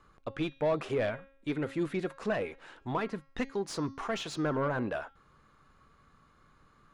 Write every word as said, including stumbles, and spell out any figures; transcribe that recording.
A peat bog here, even a few feet of clay, might have pickled some precious memoranda.